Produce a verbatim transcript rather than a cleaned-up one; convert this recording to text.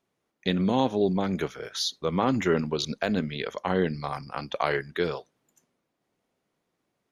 In Marvel Mangaverse, the Mandarin was an enemy of Iron Man and Iron Girl.